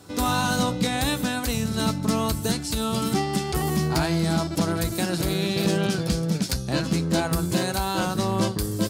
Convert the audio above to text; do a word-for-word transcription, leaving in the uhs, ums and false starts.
Tatuado que me brinda protección. Allá por Bakersfield, en mi carro alterado,